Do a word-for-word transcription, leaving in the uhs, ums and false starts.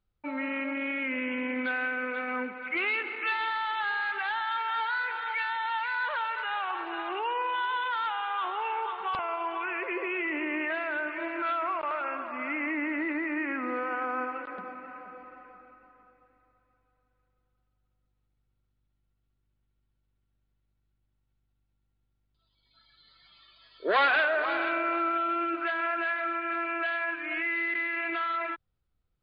وأن